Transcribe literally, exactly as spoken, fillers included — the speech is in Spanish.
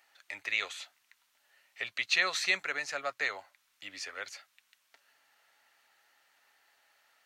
En tríos. El picheo siempre vence al bateo y viceversa.